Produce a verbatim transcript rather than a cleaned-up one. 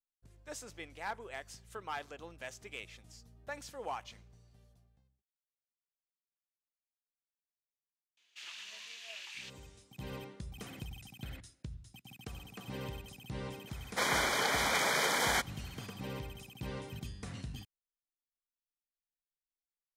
This has been Gabu X for My Little Investigations. Thanks for watching.